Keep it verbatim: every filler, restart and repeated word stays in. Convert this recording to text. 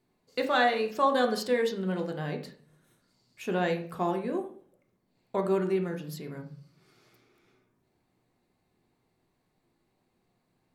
If I fall down the stairs in the middle of the night, should I call you or go to the emergency room?